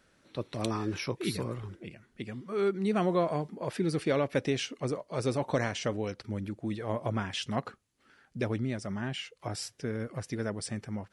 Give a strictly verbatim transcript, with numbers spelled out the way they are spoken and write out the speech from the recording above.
talán sokszor. Igen, igen, igen. Ö, nyilván maga a, a filozófia alapvetés az, az az akarása volt mondjuk úgy a, a másnak, de hogy mi az a más, azt, azt igazából szerintem a